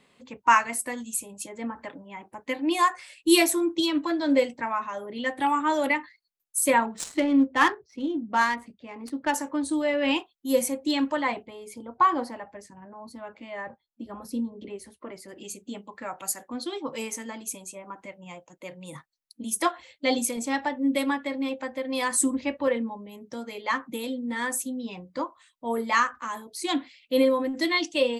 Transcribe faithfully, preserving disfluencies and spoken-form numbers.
que paga estas licencias de maternidad y paternidad, y es un tiempo en donde el trabajador y la trabajadora se ausentan, ¿sí? Van, se quedan en su casa con su bebé, y ese tiempo la E P S lo paga, o sea, la persona no se va a quedar, digamos, sin ingresos por eso, ese tiempo que va a pasar con su hijo. Esa es la licencia de maternidad y paternidad. ¿Listo? La licencia de, de maternidad y paternidad surge por el momento de la, del nacimiento o la adopción. En el momento en el que